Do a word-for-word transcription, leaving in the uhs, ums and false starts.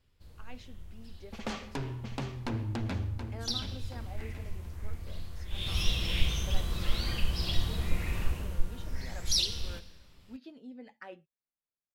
I should be different. And I'm not going to say I'm always going to be perfect. I'm not, but I think we should be at a place where we can even identify